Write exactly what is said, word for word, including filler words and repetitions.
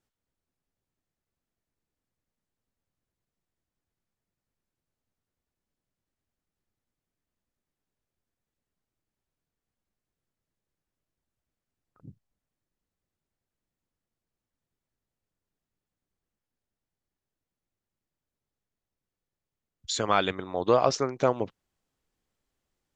بس يا معلم، الموضوع اصلا انت